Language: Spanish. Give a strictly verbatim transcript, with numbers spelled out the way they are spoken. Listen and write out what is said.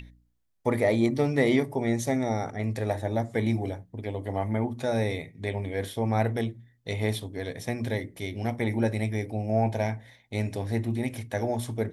porque ahí es donde ellos comienzan a, a entrelazar las películas, porque lo que más me gusta de, del universo Marvel es eso, que es entre que una película tiene que ver con otra, entonces tú tienes que estar como súper